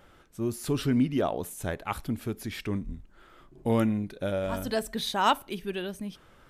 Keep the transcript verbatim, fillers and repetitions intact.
so Social-Media-Auszeit, achtundvierzig Stunden. Und, äh, hast du das geschafft? Ich würde das nicht